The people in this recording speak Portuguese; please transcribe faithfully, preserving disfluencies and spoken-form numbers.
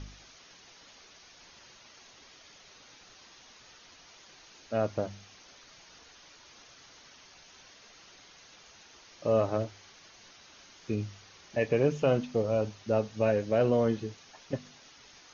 Ah, tá. Aham, sim. É interessante, pô. É, dá- vai, vai longe.